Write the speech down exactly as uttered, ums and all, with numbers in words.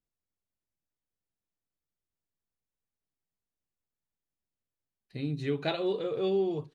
Entendi. O cara, eu, eu, eu-